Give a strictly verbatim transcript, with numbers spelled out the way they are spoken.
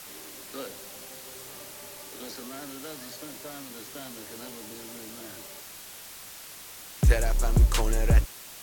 Good. Because a man who doesn't spend time with his family can never be a real man.